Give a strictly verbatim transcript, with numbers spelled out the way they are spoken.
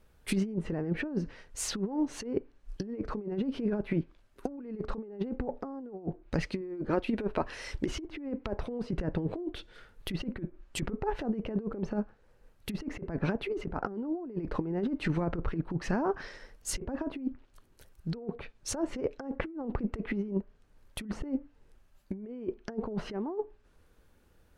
cuisine, c'est la même chose. Souvent, c'est l'électroménager qui est gratuit. Ou l'électroménager pour un euro. Parce que gratuit, ils peuvent pas. Mais si tu es patron, si tu es à ton compte, tu sais que tu peux pas faire des cadeaux comme ça. Tu sais que c'est pas gratuit, c'est pas un euro l'électroménager. Tu vois à peu près le coût que ça a. C'est pas gratuit. Donc, ça, c'est inclus dans le prix de ta cuisine. Tu le sais. Mais inconsciemment,